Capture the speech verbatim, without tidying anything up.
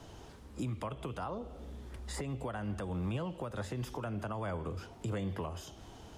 Import total? cent quaranta-un mil quatre-cents quaranta-nou euros, I V A inclòs.